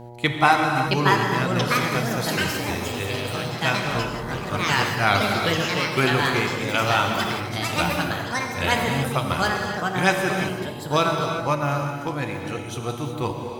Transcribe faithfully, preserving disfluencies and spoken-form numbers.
che parla di Bologna, adesso questa sera ho intanto ricordato quello che eravamo, eh, non fa male. Grazie a tutti, buona, buona pomeriggio e soprattutto